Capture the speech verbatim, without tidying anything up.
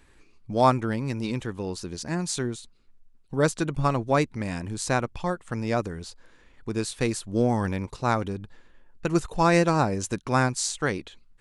wandering in the intervals of his answers, rested upon a white man who sat apart from the others, with his face worn and clouded, but with quiet eyes that glanced straight